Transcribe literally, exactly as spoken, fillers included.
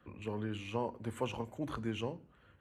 Genre les gens, des fois je rencontre des gens